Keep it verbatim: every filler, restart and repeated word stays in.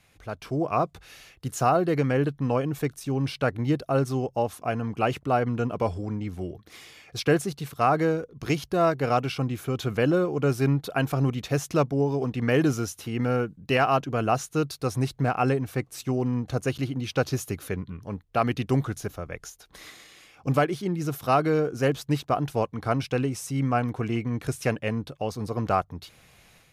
Plateau ab. Die Zahl der gemeldeten Neuinfektionen stagniert also auf einem gleichbleibenden, aber hohen Niveau. Es stellt sich die Frage, bricht da gerade schon die vierte Welle oder sind einfach nur die Testlabore und die Meldesysteme derart überlastet, dass nicht mehr alle Infektionen tatsächlich in die Statistik finden und damit die Dunkelziffer wächst? Und weil ich Ihnen diese Frage selbst nicht beantworten kann, stelle ich sie meinem Kollegen Christian End aus unserem Datenteam.